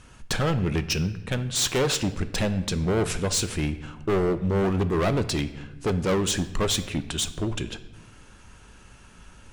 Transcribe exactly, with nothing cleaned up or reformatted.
Turn religion can scarcely pretend to more philosophy or more liberality than those who persecute to support it.